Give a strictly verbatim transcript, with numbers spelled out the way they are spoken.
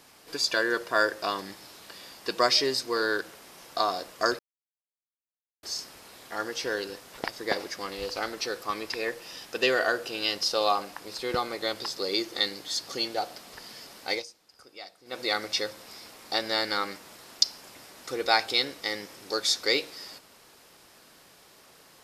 The starter apart, um, the brushes were uh, Arch armature, I forget which one it is, armature commutator, but they were arcing, and so um, we threw it on my grandpa's lathe and just cleaned up, I guess, yeah, cleaned up the armature, and then um, put it back in, and works great.